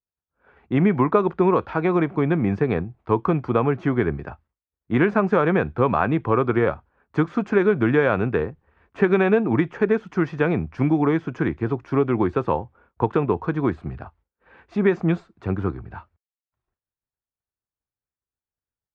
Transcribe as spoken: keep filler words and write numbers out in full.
이미 물가 급등으로 타격을 입고 있는 민생엔 더 큰 부담을 지우게 됩니다. 이를 상쇄하려면 더 많이 벌어들여야, 즉 수출액을 늘려야 하는데 최근에는 우리 최대 수출 시장인 중국으로의 수출이 계속 줄어들고 있어서 걱정도 커지고 있습니다. 씨비에스 뉴스 정규석입니다.